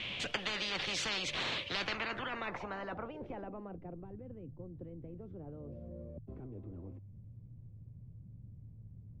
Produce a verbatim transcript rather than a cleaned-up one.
de dieciséis. La temperatura máxima de la provincia la va a marcar Valverde con treinta y dos grados. Cambia tu negocio.